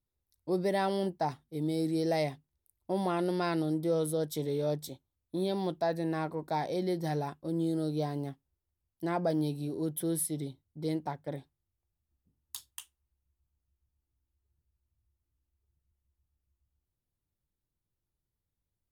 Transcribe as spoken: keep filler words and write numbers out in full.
obere anwụnta emeriela ya. Ụmụ anụmanụ ndị ọzọ chịrị ya ọchị. Ihe mmụta dị n'akụkọ a: eledala onye iro gị anya, n'agbanyeghị otu o siri dị ntakịrị.